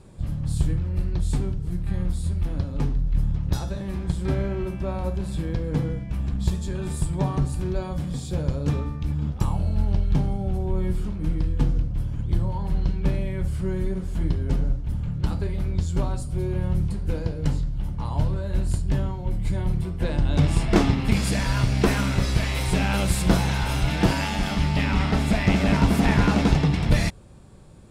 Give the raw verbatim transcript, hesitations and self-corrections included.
Streams of begin smell. Nothing's real about this year. She just wants to love herself. I won't move away from here. You won't be afraid of fear. Nothing's worse but empty beds. I always know what come to pass. These are never things I swear. I am never afraid of hell.